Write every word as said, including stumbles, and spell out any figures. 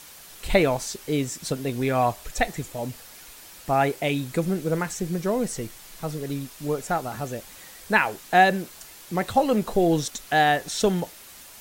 chaos is something we are protected from by a government with a massive majority. Hasn't really worked out that, has it? Now, um, my column caused uh, some